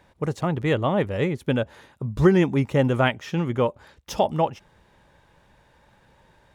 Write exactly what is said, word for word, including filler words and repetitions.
What a time to be alive, eh? It's been a, a brilliant weekend of action. We've got top-notch